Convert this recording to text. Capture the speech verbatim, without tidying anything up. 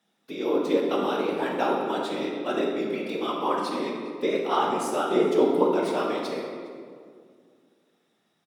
તેઓ જે તમારી હેન્ડઆઉટમાં છે અને પીપીટીમાં પણ છે તે આ હિસ્સાને ચોખ્ખો દર્શાવે છે.